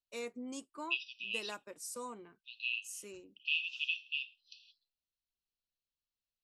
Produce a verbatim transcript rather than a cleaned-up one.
étnico de la persona. Sí.